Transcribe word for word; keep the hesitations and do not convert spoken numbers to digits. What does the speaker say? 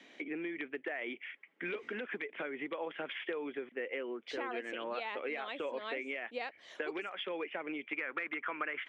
the mood of the day, look look a bit posy, but also have stills of the ill children Charity, and all that yeah, sort of, yeah, nice, sort of nice. thing. Yeah. Yep. So well, we're not sure which avenue to go. Maybe a combination